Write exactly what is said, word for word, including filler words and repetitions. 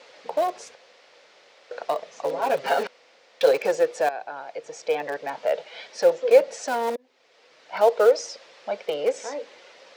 quilts, a, a lot of them, actually, because it's a uh, it's a standard method. So get some helpers like these. Right.